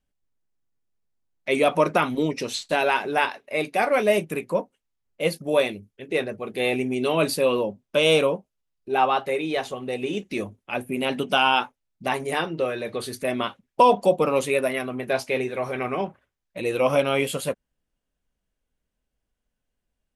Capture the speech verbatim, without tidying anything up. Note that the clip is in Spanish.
Ellos aportan mucho. O sea, la, la, el carro eléctrico es bueno, ¿entiendes? Porque eliminó el C O dos, pero las baterías son de litio. Al final tú estás dañando el ecosistema poco, pero lo sigues dañando, mientras que el hidrógeno no. El hidrógeno y eso se